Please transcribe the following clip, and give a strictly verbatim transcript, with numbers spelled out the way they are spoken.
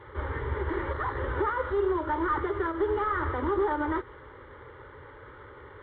ถ้ากินหมูกระทะจะเจอปิ้งย่างแต่ถ้าเธอมานะ